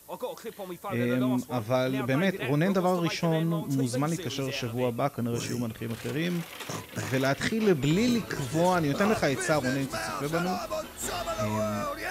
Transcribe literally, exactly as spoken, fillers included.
אבל באמת, רונן דבר ראשון מוזמן להתקשר שבוע הבא, כנראה שיהיו מנחים אחרים, ולהתחיל בלי לקבוע, אני נותן לך עצה, רונן, תצפה בנו,